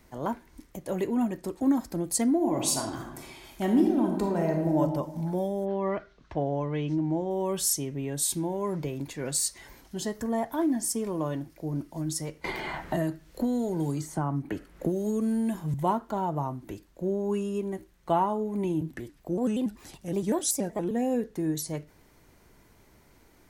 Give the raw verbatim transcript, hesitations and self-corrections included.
että oli unohdettu, unohtunut se more-sana. Ja milloin tulee muoto more boring, more serious, more dangerous? No se tulee aina silloin, kun on se ö, kuuluisampi kuin, vakavampi kuin, kauniimpi kuin. Eli jos sieltä löytyy se